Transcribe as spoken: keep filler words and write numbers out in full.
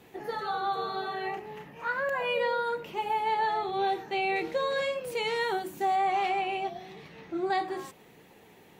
I don't care what they're going to say. Let the